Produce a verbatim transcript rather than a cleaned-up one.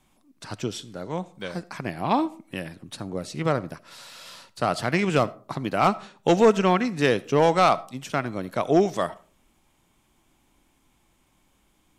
자주 쓴다고 네. 하, 하네요. 예, 좀 참고하시기 바랍니다. 자, 잔액이 부정합니다. overdraw는 이제 draw가 인출하는 거니까 over.